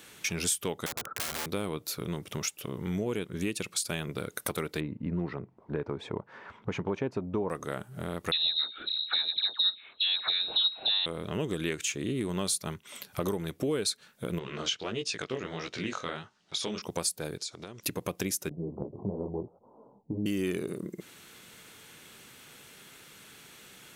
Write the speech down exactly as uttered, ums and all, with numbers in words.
очень жестоко, да, вот, ну, потому что море, ветер постоянно, да, который-то и нужен для этого всего. В общем, получается дорого. Намного легче, и у нас там огромный пояс, ну, на нашей планете, который может лихо солнышку подставиться, да, типа по триста дней. И